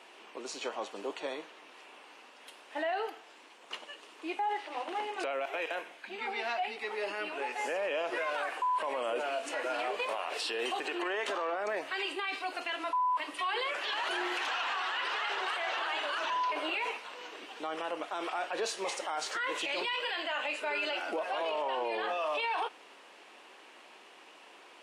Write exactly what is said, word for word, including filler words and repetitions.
Well, this is your husband, okay? Hello? You better come over. Is that right? Yeah. Can you give me a hand, can you give me a hand, please? Yeah, yeah. yeah. Come on, out. Ah, shit. Did you break it already? And he's now broke a bit of my f***ing toilet. Here. Now, madam, um, I, I just must ask I'm if you don't... I'm in that house where you like... Well, oh. Here,